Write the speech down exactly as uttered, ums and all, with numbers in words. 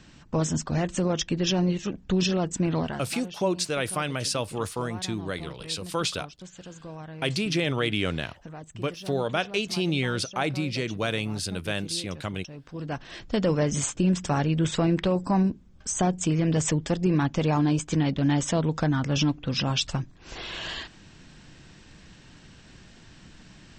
Bosansko-hercegovački državni tužilac Milorad. A few quotes that I find myself referring to regularly. So first up, I D J in radio now, but for about eighteen years I D J'd weddings and events, you know, company. Te da u vezi s tim stvari idu svojim tokom sa ciljem da se utvrdi materijalna istina i donese odluka nadležnog tužilaštva.